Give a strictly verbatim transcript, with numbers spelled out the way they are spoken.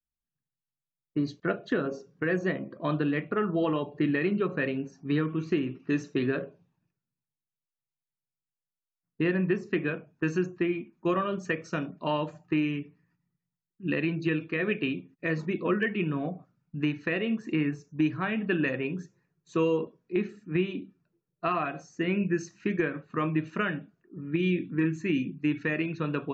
The structures present on the lateral wall of the laryngopharynx, we have to see this figure. Here in this figure, this is the coronal section of the laryngeal cavity. As we already know, the pharynx is behind the larynx. So if we are seeing this figure from the front, we will see the pharynx on the